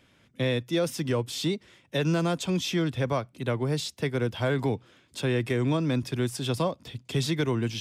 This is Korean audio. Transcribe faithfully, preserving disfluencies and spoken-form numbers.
띄어쓰기 없이 엔나나 청취율 대박이라고 해시태그를 달고 저희에게 응원 멘트를 쓰셔서 게시글을 올려주시면